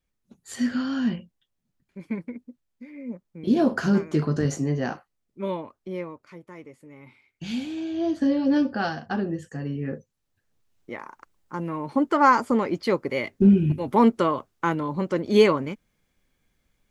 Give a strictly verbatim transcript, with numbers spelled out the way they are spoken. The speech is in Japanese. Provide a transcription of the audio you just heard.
すごい。うん、家を買うっていうことですね、じゃあ。もう家を買いたいですね。ええ、それはなんかあるんですか、理由。いや、あの、本当はそのいちおくでうん。もうボンと、あの、本当に家をね、